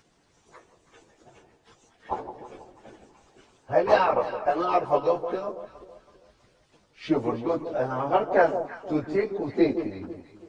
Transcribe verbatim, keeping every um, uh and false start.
هل يعرف انا اعرف اجاوبك؟ شوف قلت انا هركز تو تيك وتيكني